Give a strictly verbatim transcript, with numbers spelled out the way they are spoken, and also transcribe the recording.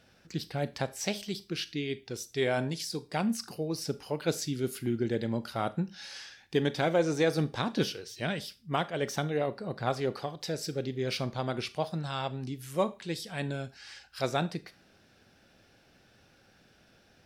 Möglichkeit tatsächlich besteht, dass der nicht so ganz große progressive Flügel der Demokraten, der mir teilweise sehr sympathisch ist. Ja, ich mag Alexandria Ocasio-Cortez, über die wir ja schon ein paar Mal gesprochen haben, die wirklich eine rasante